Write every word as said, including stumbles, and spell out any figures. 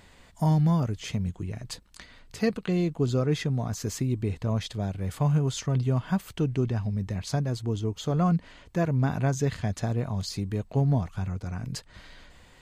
آمار چه میگوید؟ طبق گزارش مؤسسه بهداشت و رفاه استرالیا، هفت و دو دهم درصد از بزرگسالان در معرض خطر آسیب قمار قرار دارند.